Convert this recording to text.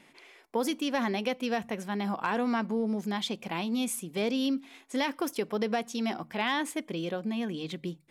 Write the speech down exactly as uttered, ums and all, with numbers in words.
pozitívach a negatívach tzv. Aromaboomu v našej krajine si verím, s ľahkosťou podebatíme o kráse prírodnej liečby.